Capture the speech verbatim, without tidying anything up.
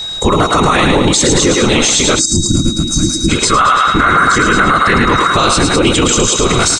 コロナ禍前のにせんじゅうきゅうねんしちがつ、実は ななじゅうななてんろくパーセント に上昇しております。